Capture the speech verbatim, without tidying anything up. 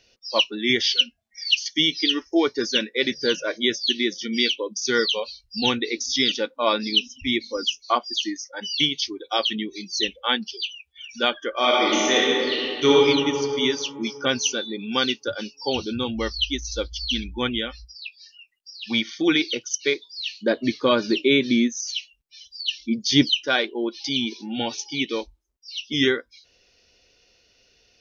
population. Speaking reporters and editors at yesterday's Jamaica Observer, Monday Exchange at all newspapers, offices and Beechwood Avenue in Saint Andrew, Doctor Harvey said, though in this phase we constantly monitor and count the number of cases of chikungunya, we fully expect that because the Aedes aegypti mosquito here